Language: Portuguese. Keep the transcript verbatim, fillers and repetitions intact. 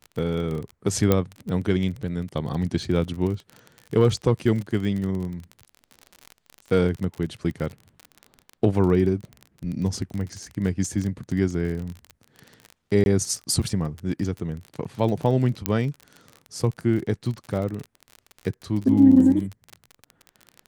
Uh, a cidade é um bocadinho independente, há, há muitas cidades boas. Eu acho que Tóquio é um bocadinho... Uh, como é que eu ia te explicar? Overrated. Não sei como é que, como é que isso se diz em português. É, é subestimado, exatamente. Falam, falam muito bem, só que é tudo caro. É tudo...